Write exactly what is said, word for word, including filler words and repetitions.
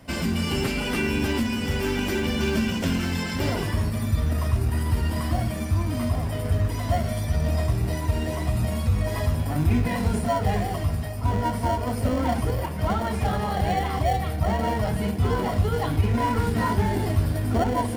A mí me gusta ver con las sabrosura cómo esa morena mueve la cintura. A mí me gusta ver con las